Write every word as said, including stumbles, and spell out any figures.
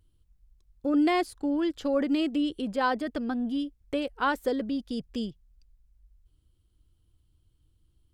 उ'न्नै स्कूल छोड़ने दी इजाजत मंगी ते हासल बी कीती।